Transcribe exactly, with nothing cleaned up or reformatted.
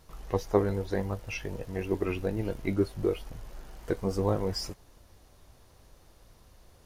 поставлены взаимоотношения между гражданином и государством, так называемый социальный